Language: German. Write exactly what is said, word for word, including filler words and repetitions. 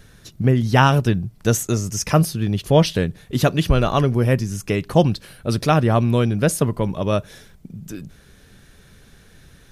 Milliarden. Das, also das kannst du dir nicht vorstellen. Ich habe nicht mal eine Ahnung, woher dieses Geld kommt. Also klar, die haben einen neuen Investor bekommen, aber d-